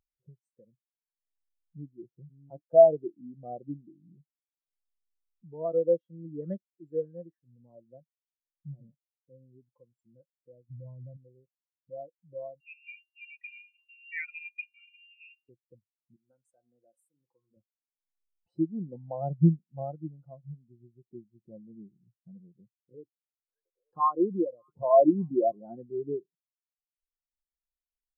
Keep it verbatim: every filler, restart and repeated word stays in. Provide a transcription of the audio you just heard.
gitmek isterim. Ne diyorsun? Hmm. Hakkari de iyi, Mardin de iyi. Bu arada şimdi yemek üzerine düşündüm abi ben. Yani senin gibi konusunda. Biraz doğadan dolayı. Doğa, doğa... Çektim. Bilmem sen ne dersin bu konuda. Bir şey diyeyim mi? Mardin, Mardin'in kalkın gezecek gezecek yerleri değil. Hani böyle. Evet. Tarihi bir yer. Tarihi bir yer yani böyle